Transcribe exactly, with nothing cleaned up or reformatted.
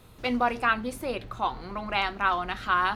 เป็นบริการพิเศษของโรงแรมเรานะคะ